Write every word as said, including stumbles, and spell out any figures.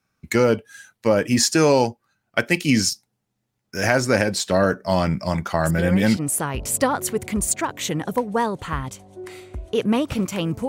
good, but he's still, I think he's has the head start on on Carmen. And, and site starts with construction of a well pad. It may contain